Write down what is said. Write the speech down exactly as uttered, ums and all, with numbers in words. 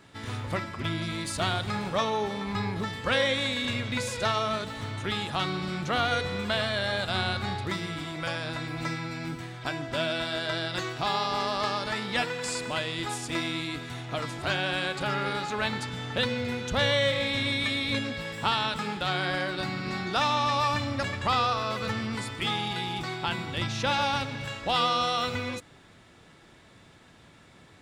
For Greece and Rome, who bravely stood, three hundred men and three men. And then at Cod Ajax might see her fetters rent in twain, and Ireland long a province be, and nation once